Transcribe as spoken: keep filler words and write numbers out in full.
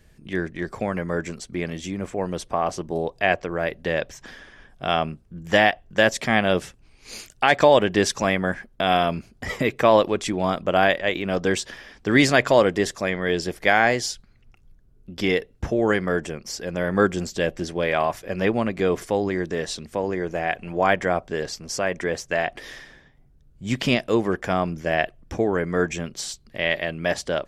your your corn emergence being as uniform as possible at the right depth. Um, that that's kind of, I call it a disclaimer. Um, call it what you want, but I, I, you know, there's the reason I call it a disclaimer is if guys get poor emergence and their emergence depth is way off, and they want to go foliar this and foliar that and wide drop this and side dress that, you can't overcome that poor emergence and messed up